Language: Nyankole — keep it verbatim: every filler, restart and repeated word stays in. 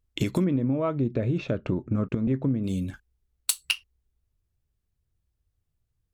ikumi n'emwe wagita ishatu notunga ikumi n'ina.